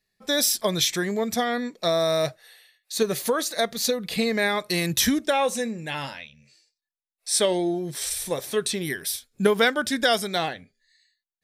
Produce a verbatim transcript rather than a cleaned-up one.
this on the stream one time. Uh, so the first episode came out in two thousand nine. So thirteen years. November two thousand nine.